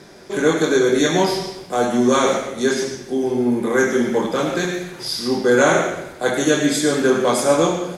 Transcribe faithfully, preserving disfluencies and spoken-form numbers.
Creo que deberíamos ayudar, y es un reto importante, superar aquella visión del pasado